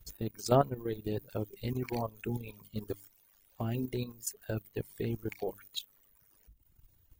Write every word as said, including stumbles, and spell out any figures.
exonerated of any wrongdoing in the findings of the favor board.